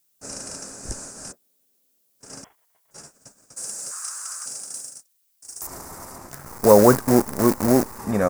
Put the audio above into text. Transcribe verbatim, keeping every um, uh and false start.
Well, we'll, we'll, we'll, we'll you know,